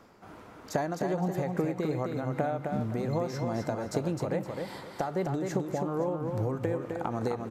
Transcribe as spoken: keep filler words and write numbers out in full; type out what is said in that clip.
চায়নাতে যখন ফ্যাক্টরিতে এই হট গানটা বের হওয়ার সময় তারা চেকিং করে, তাদের দুইশো পনেরো ভোল্টের আমাদের